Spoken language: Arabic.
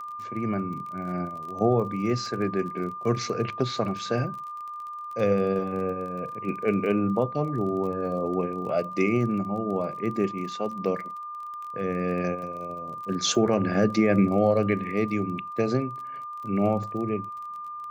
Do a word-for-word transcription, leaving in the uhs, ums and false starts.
فريمان آه، وهو بيسرد القصة القصة نفسها. آه، ال- ال- البطل و- و- وقد إيه إن هو قدر يصدر آه، الصورة الهادية، إن هو راجل هادي ومتزن، إن هو في طول